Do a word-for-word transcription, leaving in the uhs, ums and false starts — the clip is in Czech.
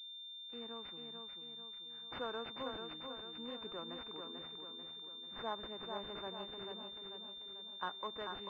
I rozum, I rozum, I rozum. Co rozboří, nikdo nezbuduje. Zavře dveře za někým a otevří